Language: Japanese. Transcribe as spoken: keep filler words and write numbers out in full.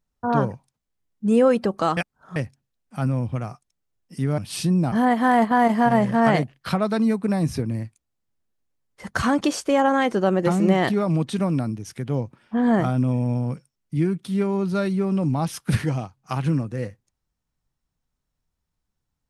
あ、と、匂いとか。え、あの、ほら、いわゆるシンナはいはいはいー、はいえーあれ、はい。体に良くないんですよね。換気してやらないとダメですね。換気はもちろんなんですけど、はい。あのー有機溶剤用のマスクがあるので、